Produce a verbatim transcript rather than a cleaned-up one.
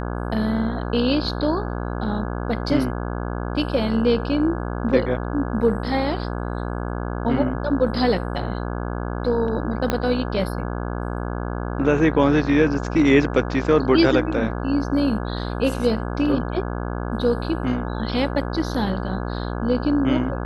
As तो पच्चीस, हम्म। ठीक है, लेकिन वो ठीक है। एकदम बुढ़ा है और वो हम्म। एकदम बुढ़ा लगता है। तो मतलब बताओ ये कैसे। मतलब ऐसी कौन सी चीज है जिसकी एज पच्चीस है और बुढ़ा चीज लगता नहीं, है? चीज नहीं, एक व्यक्ति तो। है जो कि हम्म। है पच्चीस साल का, लेकिन वो हम्म।